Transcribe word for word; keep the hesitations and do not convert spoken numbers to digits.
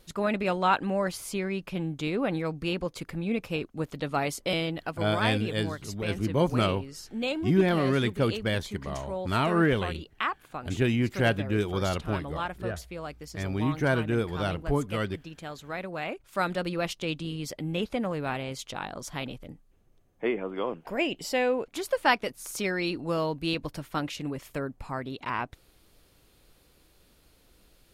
There's going to be a lot more Siri can do, and you'll be able to communicate with the device in a variety uh, of more as, expansive ways. As we both ways. know, Namely you haven't really coached basketball. Not really. Until you tried to do it without a point guard. A lot of folks yeah. feel like this is and a long time And when you try to do it without a point guard. Let's get the details right away from W S J D's Nathan Olivares-Giles. Hi, Nathan. Hey, how's it going? Great. So just the fact that Siri will be able to function with third-party apps,